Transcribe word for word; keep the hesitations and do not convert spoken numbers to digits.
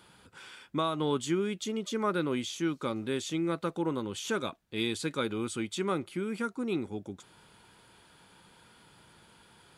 まあ、あのじゅういちにちまでのいっしゅうかんで新型コロナの死者が、えー、世界でおよそいちまんきゅうひゃくにん報告。